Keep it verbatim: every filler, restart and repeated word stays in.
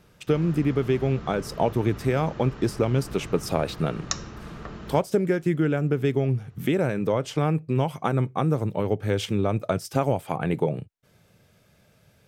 Stimmen, die die Bewegung als autoritär und islamistisch bezeichnen. Trotzdem gilt die Gülen-Bewegung weder in Deutschland noch einem anderen europäischen Land als Terrorvereinigung.